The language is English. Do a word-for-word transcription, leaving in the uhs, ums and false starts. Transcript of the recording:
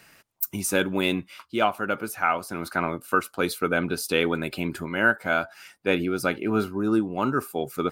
he said when he offered up his house and it was kind of the first place for them to stay when they came to America, that he was like, it was really wonderful for the